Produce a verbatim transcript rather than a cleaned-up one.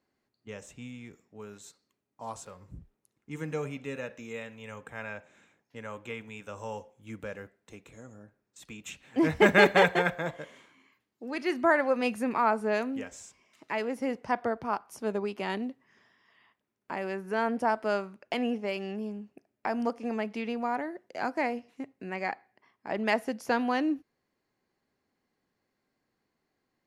Yes, he was awesome. Even though he did at the end, you know, kind of, you know, gave me the whole "you better take care of her" speech. Which is part of what makes him awesome. Yes. I was his Pepper Potts for the weekend. I was on top of anything. I'm looking, I'm like, do you need water? Okay. And I got, I'd message someone.